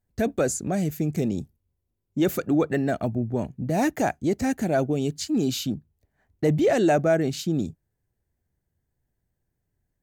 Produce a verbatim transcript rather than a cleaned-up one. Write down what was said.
tabbas mahaifinka ne ya faɗi waɗannan abubuwan, da haka ya taka ragon ya cinye shi. Ɗabi'ar labarin shi ne,